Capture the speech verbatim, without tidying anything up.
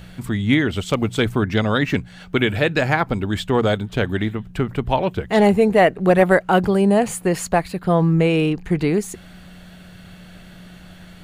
for years, or some would say for a generation, but it had to happen to restore that integrity to, to, to politics. And I think that whatever ugliness this spectacle may produce,